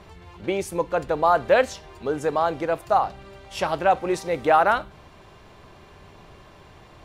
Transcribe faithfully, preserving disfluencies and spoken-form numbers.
बीस मुकदमा दर्ज, मुल्जिमान गिरफ्तार। शाहदरा पुलिस ने ग्यारह